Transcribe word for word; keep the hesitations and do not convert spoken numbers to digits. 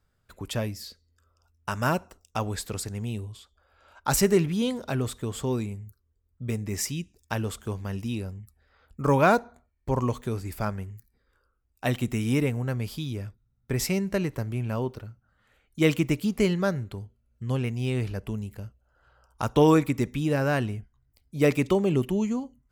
Escucháis: amad a vuestros enemigos, haced el bien a los que os odien, bendecid a los que os maldigan, rogad por los que os difamen. Al que te hiere en una mejilla, preséntale también la otra, y al que te quite el manto, no le niegues la túnica. A todo el que te pida, dale, y al que tome lo tuyo,